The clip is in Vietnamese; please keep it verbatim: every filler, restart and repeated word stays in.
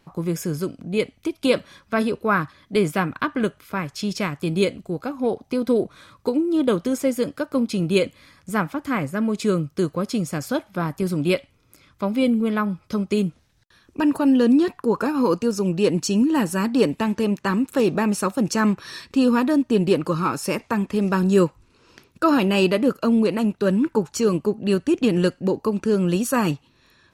của việc sử dụng điện tiết kiệm và hiệu quả để giảm áp lực phải chi trả tiền điện của các hộ tiêu thụ, cũng như đầu tư xây dựng các công trình điện, giảm phát thải ra môi trường từ quá trình sản xuất và tiêu dùng điện. Phóng viên Nguyên Long thông tin. Băn khoăn lớn nhất của các hộ tiêu dùng điện chính là giá điện tăng thêm tám phẩy ba mươi sáu phần trăm, thì hóa đơn tiền điện của họ sẽ tăng thêm bao nhiêu? Câu hỏi này đã được ông Nguyễn Anh Tuấn, Cục trưởng Cục Điều tiết Điện lực Bộ Công Thương lý giải.